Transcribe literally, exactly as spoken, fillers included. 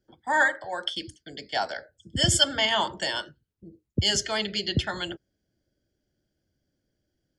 apart or keep them together. This amount then is going to be determined